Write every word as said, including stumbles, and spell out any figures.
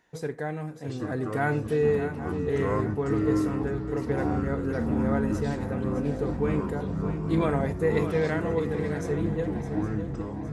cercanos en Alicante, eh, pueblos que son de, propia de la, comunidad, de la comunidad valenciana, que están muy bonitos, Cuenca. Y bueno, este, este verano voy también a Sevilla.